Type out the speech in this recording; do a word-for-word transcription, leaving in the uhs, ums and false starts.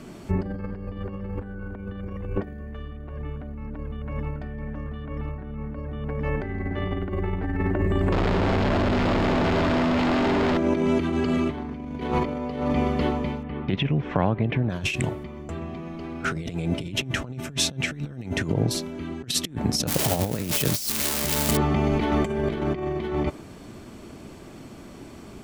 Digital Frog International, creating engaging twenty-first century learning tools for students of all ages.